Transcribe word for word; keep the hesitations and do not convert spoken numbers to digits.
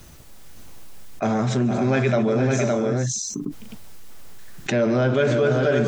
Ah, son, no sé qué tan bueno, no sé qué tan bueno es. Claro, no me parece súper